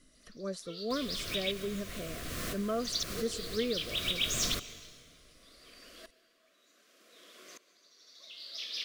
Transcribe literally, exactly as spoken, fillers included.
was the warmest day we have had, the most disagreeable.